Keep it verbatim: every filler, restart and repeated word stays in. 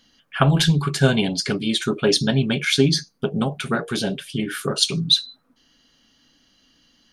Hamilton quaternions can be used to replace many matrices, but not to represent few frustums.